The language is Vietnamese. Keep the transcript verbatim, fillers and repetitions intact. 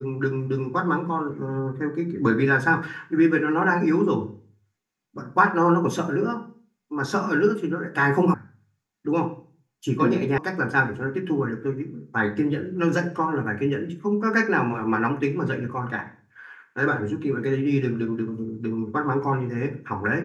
đừng đừng đừng quát mắng con uh, theo cái, cái bởi vì là sao, vì vì nó nó đang yếu rồi, bạn quát nó nó còn sợ nữa, mà sợ nữa thì nó lại càng không học, đúng không? Chỉ có nhẹ nhàng cách làm sao để cho nó tiếp thu được, tôi phải kiên nhẫn, nó dạy con là phải kiên nhẫn, chứ không có cách nào mà mà nóng tính mà dạy được con cả. Đấy, bạn phải giúp kịp cái đấy đi, đừng đừng đừng đừng quát mắng con như thế, hỏng đấy.